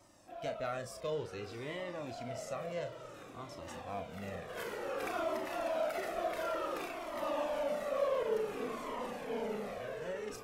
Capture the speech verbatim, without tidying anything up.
Get behind Skulls, is you in or is you Messiah? That's what it's about, isn't it?